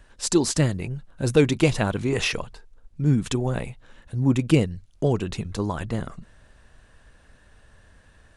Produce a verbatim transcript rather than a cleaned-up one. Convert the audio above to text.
still standing, as though to get out of earshot, moved away, and Wood again ordered him to lie down.